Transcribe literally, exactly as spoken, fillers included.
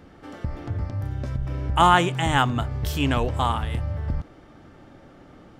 I am Kino Eye.